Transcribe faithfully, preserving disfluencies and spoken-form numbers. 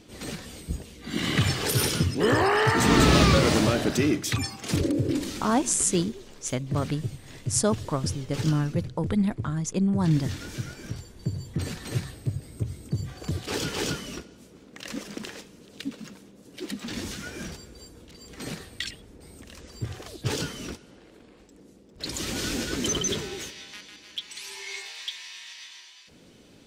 This looks a lot better than my fatigues. I see, said Bobby, so crossly that Margaret opened her eyes in wonder.